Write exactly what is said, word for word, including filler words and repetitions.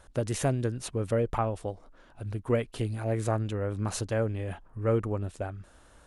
Their descendants were very powerful, and the great King Alexander of Macedonia rode one of them.